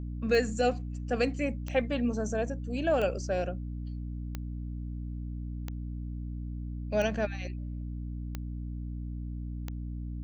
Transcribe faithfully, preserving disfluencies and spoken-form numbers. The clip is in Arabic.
بالظبط. طب انت تحبي المسلسلات الطويلة ولا القصيرة؟ وانا كمان.